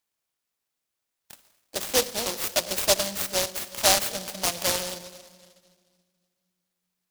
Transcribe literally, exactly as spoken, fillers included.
The foothills of the southern slope cross into Mongolia.